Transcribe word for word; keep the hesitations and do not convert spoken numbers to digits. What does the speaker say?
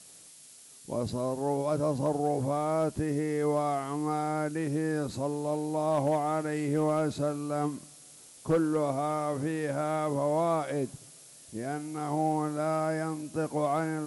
وتصرفاته وأعماله صلى الله عليه وسلم كلها فيها فوائد، لأنه لا ينطق عن